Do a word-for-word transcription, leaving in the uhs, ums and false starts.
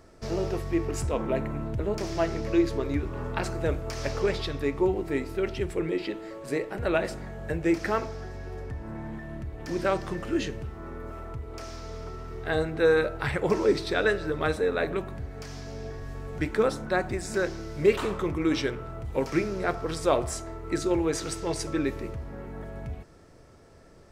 A lot of people stop, like a lot of my employees, when you ask them a question, they go, they search information, they analyze, and they come without conclusion. And uh, I always challenge them. I say, like, look, because that is uh, making conclusion or bringing up results is always responsibility.